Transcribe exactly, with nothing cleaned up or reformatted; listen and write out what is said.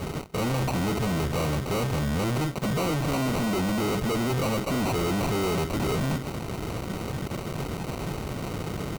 Ama anlatımda sağlıklar, mevcut kıta insanlıkında bu devletlerinde hakkın sebebi severek